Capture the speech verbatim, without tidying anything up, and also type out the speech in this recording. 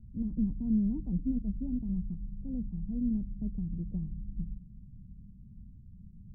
ณณตอนนี้เนาะก่อนที่มันจะเชื่อมกันนะคะก็เลยขอให้งดไปก่อนดีกว่าค่ะ